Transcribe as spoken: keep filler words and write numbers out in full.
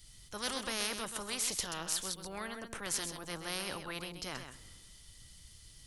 The little babe of Felicitas was born in the prison where they lay awaiting death.